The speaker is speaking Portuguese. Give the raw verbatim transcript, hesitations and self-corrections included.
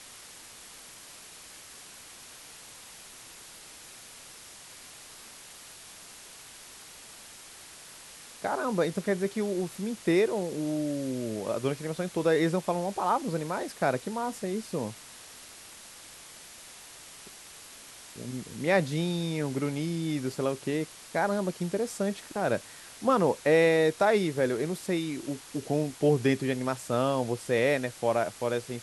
Caramba, então quer dizer que o, o filme inteiro, o, a- durante a animação toda, eles não falam uma palavra, os animais, cara? Que massa é isso? Um miadinho, um grunhido, sei lá o quê. Caramba, que interessante, cara. Mano, é, tá aí, velho. Eu não sei o, o quão por dentro de animação você é, né? Fora, fora essa